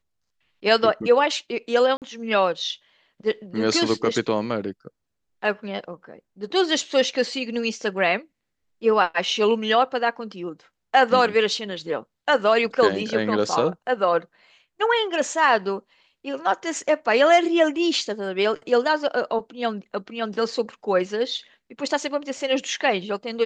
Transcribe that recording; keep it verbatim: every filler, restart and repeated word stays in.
Eu, Eu, eu acho que ele é um dos melhores. De, de que conheço eu, o do das- Capitão América. eu conhe- ok. De todas as pessoas que eu sigo no Instagram, eu acho ele o melhor para dar conteúdo. Adoro Hum, ver as cenas dele. Adoro e o que que ele é, diz e o é que ele fala. engraçado? Adoro. Não é engraçado. Ele nota-se, epá, ele é realista, estás a ver? Ele, ele dá a, a opinião, a opinião dele sobre coisas e depois está sempre a meter cenas dos cães. Ele tem dois